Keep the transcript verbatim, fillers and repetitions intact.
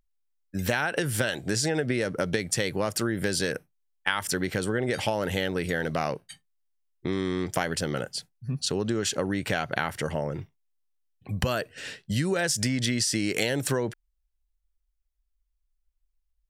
that event, this is going to be a, a big take. We'll have to revisit after because we're going to get Holland Handley here in about mm, five or ten minutes. Mm-hmm. So we'll do a, a recap after Holland. But U S D G C Anthro